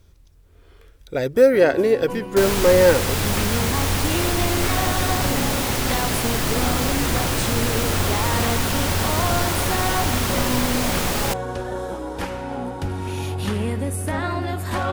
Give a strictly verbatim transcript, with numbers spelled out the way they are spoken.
Liberia ne Abibram Maya